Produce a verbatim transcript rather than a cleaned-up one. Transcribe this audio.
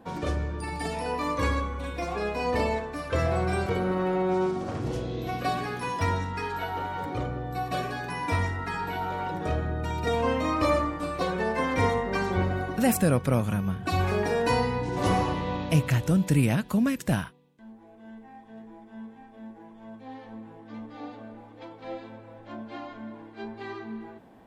Δεύτερο πρόγραμμα εκατόν τρία κόμμα επτά.